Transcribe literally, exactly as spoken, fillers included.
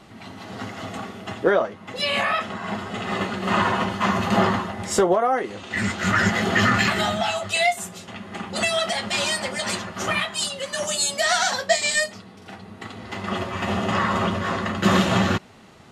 Really? Yeah! So what are you? I'm a locust! You know that band, the really crappy, annoying uh, band?